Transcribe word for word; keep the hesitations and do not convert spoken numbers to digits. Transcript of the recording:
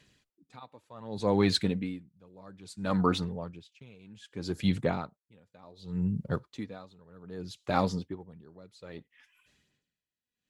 top of funnel is always going to be the largest numbers and the largest change, because if you've got, you know, thousand or two thousand or whatever it is, thousands of people going to your website,